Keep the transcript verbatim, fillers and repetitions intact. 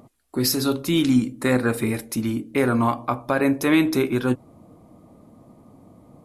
Queste sottili terre fertili erano apparentemente irraggiungibili.